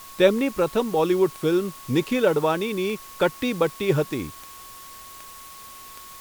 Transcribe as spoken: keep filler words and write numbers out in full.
તેમની પ્રથમ બોલિવૂડ ફિલ્મ નિખિલ અડવાણીની 'કટ્ટી બટ્ટી' હતી.